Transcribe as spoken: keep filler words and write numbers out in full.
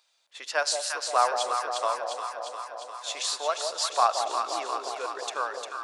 She tests the flowers with her tongue. She selects the spots that will yield a good return.